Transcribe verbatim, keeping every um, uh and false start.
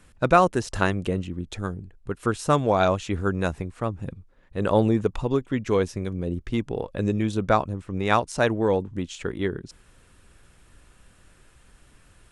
About this time Genji returned, but for some while she heard nothing from him, and only the public rejoicing of many people and the news about him from the outside world reached her ears.